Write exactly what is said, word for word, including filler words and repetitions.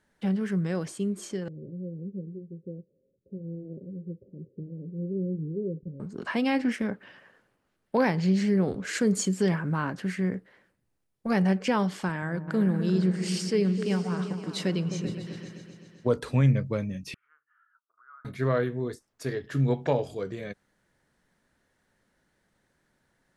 全就是没有心气了，然后完全就是说，嗯，就是躺平了，就是为人娱乐这样子。他应该就是，我感觉是这种顺其自然吧，就是我感觉他这样反而更容易就是适应变化和不确定性。我同意你的观点。其实你知道一部这个中国爆火电